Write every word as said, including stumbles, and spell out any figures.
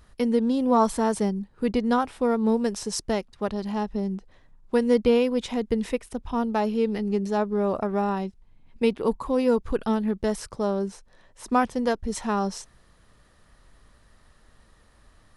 In the meanwhile Sazen, who did not for a moment suspect what had happened, when the day which had been fixed upon by him and Genzaburô arrived, made O Koyo put on her best clothes, smartened up his house,